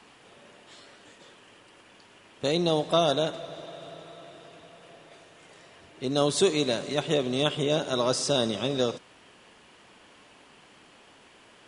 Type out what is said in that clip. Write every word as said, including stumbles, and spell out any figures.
فإنه قال إنه سئل يحيى بن يحيى الغساني عن